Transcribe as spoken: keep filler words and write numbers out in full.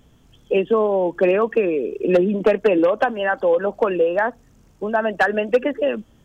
Eso creo que les interpeló también a todos los colegas, fundamentalmente que se